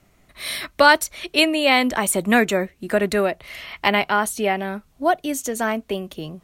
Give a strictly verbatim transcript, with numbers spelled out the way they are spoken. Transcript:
But in the end, I said, no, Joe, you got to do it. And I asked Deanna, what is design thinking?